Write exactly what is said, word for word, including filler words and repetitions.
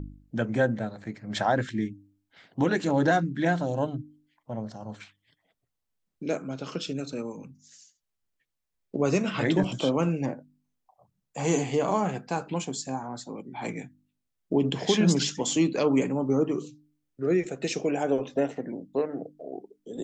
ده بجد على فكرة مش عارف ليه. بقول لك هو دهب ليها طيران ولا ما تعرفش؟ لا ما اعتقدش انها طيران. وبعدين بعيدة هتروح فشخ. طيران. هي هي اه هي بتاع اتناشر ساعة مثلا ولا حاجة. ماشي يا والدخول اسطى مش كتير. بسيط قوي، يعني هم بيقعدوا بيقعدوا يفتشوا كل حاجة وانت داخل، وفاهم و-